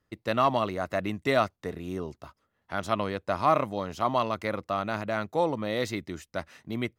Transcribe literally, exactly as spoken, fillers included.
Sitten Amalia-tädin teatteri-ilta. Hän sanoi, että harvoin samalla kertaa nähdään kolme esitystä, nimittäin